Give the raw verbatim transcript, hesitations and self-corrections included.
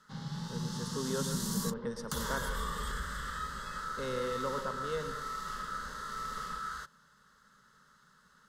en mis estudios me tuve que desapuntar. Eh, luego también